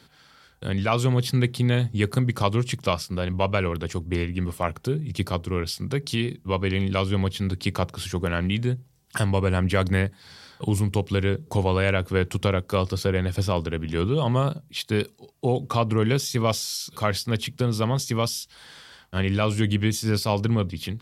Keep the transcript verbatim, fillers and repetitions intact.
Yani Lazio maçındakine yakın bir kadro çıktı aslında. Hani Babel orada çok belirgin bir farktı iki kadro arasında ki Babel'in Lazio maçındaki katkısı çok önemliydi. Hem Babel hem Cagne uzun topları kovalayarak ve tutarak Galatasaray'a nefes aldırabiliyordu. Ama işte o kadroyla Sivas karşısına çıktığınız zaman Sivas hani Lazio gibi size saldırmadığı için